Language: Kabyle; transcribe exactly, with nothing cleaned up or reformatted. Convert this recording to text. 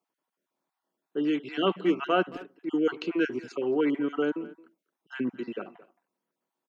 ayagi akk iḍad i wakken ad iferwa inuran n Anbiya.